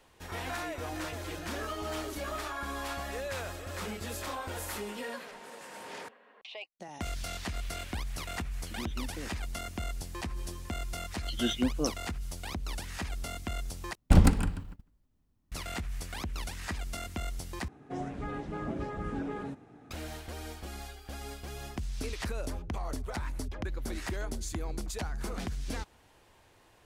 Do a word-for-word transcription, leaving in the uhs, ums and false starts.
We gon' make you lose your mind. Yeah. We just wanna see you shake that. Düzgün fır. In the club, party rock. Looking for your girl, she on my jock, huh? Now